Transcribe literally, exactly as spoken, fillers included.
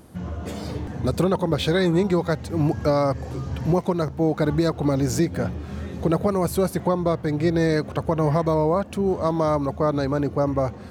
Na tunaona kwamba sherehe nyingi wakati uh, mwaka unapokaribia kumalizika, kunakuwa na wasiwasi kwamba pengine kutakuwa na uhaba wa watu, ama mnakuwa na imani kwamba